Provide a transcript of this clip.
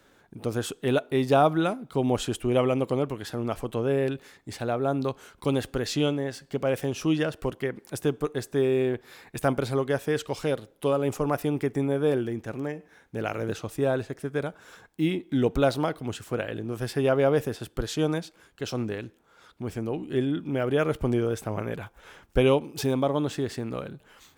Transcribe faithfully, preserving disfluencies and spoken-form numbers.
Entonces él, ella habla como si estuviera hablando con él, porque sale una foto de él y sale hablando con expresiones que parecen suyas, porque este, este, esta empresa lo que hace es coger toda la información que tiene de él, de internet, de las redes sociales, etcétera, y lo plasma como si fuera él. Entonces ella ve a veces expresiones que son de él, como diciendo, uy, él me habría respondido de esta manera, pero sin embargo no sigue siendo él.